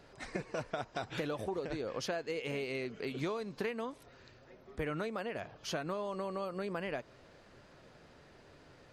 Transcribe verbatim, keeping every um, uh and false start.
Te lo juro, tío. O sea, eh, eh, yo entreno, pero no hay manera. O sea, no, no, no, no hay manera.